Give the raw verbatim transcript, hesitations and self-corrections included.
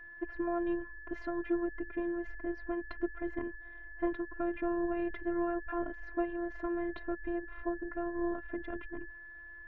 Next morning, the soldier with the green whiskers went to the prison, and took Hojo away to the royal palace, where he was summoned to appear before the girl ruler for judgment.